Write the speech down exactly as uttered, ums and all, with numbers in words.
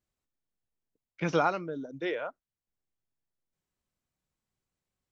كاس العالم للانديه.